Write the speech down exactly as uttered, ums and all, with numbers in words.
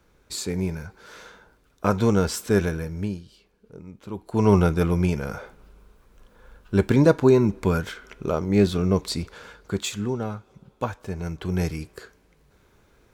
Senină, adună stelele mii într-o cunună de lumină. Le prinde apoi în păr la miezul nopții, căci luna bate în întuneric.